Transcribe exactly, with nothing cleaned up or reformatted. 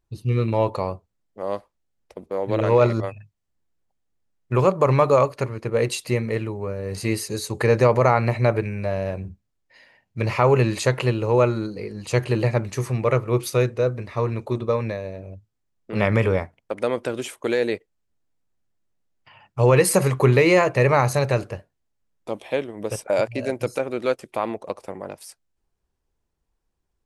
تصميم المواقع. اه. طب عبارة اللي عن هو ايه ال- بقى؟ لغات برمجة أكتر بتبقى إتش تي إم إل و سي إس إس وكده. دي عبارة عن إن إحنا بن بنحاول الشكل اللي هو ال- الشكل اللي إحنا بنشوفه من بره في الويب سايت ده، بنحاول نكوده بقى ون... مم. ونعمله يعني. طب ده ما بتاخدوش في الكلية ليه؟ هو لسه في الكلية تقريبا على سنة تالتة. طب حلو، بس بس اكيد انت بس بتاخده دلوقتي بتعمق اكتر مع نفسك.